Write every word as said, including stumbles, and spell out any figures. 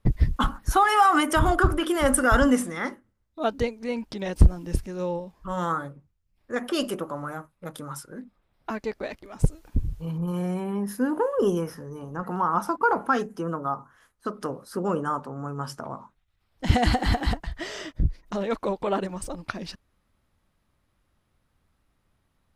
あ、それはめっちゃ本格的なやつがあるんですね。まあ、で電気のやつなんですけど、はい。じゃあケーキとかもや焼きます？あ、結構焼きます。ええ、すごいですね。なんかまあ朝からパイっていうのがちょっとすごいなと思いましたわ。あの、よく怒られます、あの会社。